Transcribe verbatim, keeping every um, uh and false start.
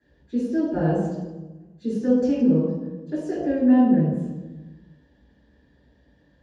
She still buzzed, she still tingled, just at the remembrance.